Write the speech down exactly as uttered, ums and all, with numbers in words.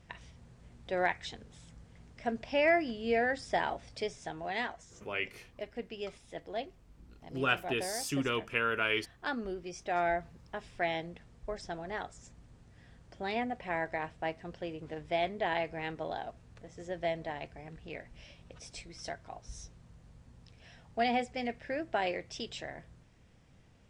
Directions. Compare yourself to someone else. Like, it could be a sibling, I mean leftist pseudo-paradise, a movie star, a friend, or someone else. Plan the paragraph by completing the Venn diagram below. This is a Venn diagram here. It's two circles. When it has been approved by your teacher,